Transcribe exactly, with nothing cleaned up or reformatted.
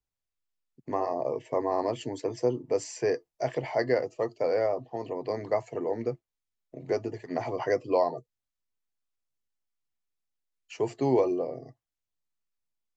ما فما عملش مسلسل. بس آخر حاجة اتفرجت عليها محمد رمضان جعفر العمدة، وبجد ده كان من أحلى الحاجات اللي هو عملها. شفته ولا؟